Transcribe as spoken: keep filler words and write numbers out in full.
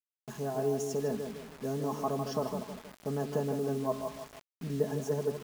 يحيى عليه السلام لأنه حرم شرعا، فما كان من المرأة إلا أن ذهبت